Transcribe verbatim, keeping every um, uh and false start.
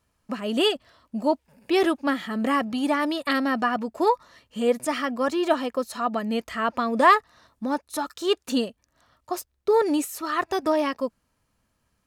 भाइले गोप्य रूपमा हाम्रा बिरामी आमाबाबुको हेरचाह गरिरहेको छ भन्ने थाहा पाउँदा म चकित थिएँ। कस्तो निस्वार्थ दयाको!